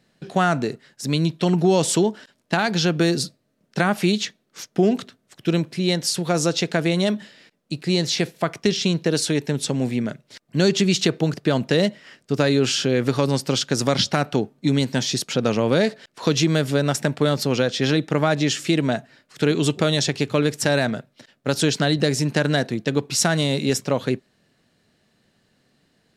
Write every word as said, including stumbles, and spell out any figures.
przykłady, zmienić ton głosu, tak, żeby trafić w punkt, w którym klient słucha z zaciekawieniem i klient się faktycznie interesuje tym, co mówimy. No i oczywiście punkt piąty, tutaj już wychodząc troszkę z warsztatu i umiejętności sprzedażowych, wchodzimy w następującą rzecz. Jeżeli prowadzisz firmę, w której uzupełniasz jakiekolwiek C R M-y, pracujesz na leadach z internetu i tego pisania jest trochę,